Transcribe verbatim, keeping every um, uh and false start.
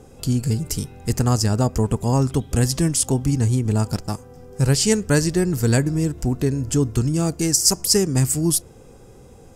की गई थी। इतना ज़्यादा प्रोटोकॉल तो प्रेसिडेंट्स को भी नहीं मिला करता। रशियन प्रेसिडेंट व्लादिमीर पुतिन, जो दुनिया के सबसे महफूज